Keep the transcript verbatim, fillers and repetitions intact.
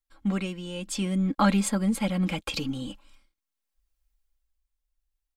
모래 위에 지은 어리석은 사람 같으리니